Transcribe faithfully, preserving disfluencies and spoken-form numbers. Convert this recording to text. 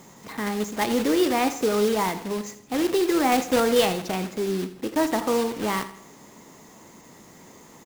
times, but you do it very slowly ah those everything do very slowly and gently because the whole ya